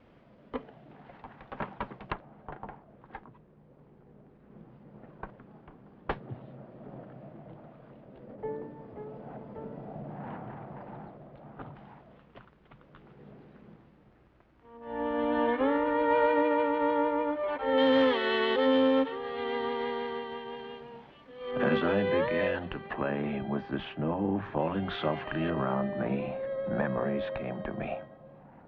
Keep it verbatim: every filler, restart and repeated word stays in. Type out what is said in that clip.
The snow falling softly around me, memories came to me.